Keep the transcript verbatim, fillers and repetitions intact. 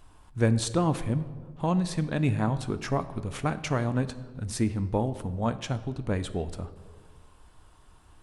Then starve him, harness him anyhow to a truck with a flat tray on it, and see him bowl from Whitechapel to Bayswater.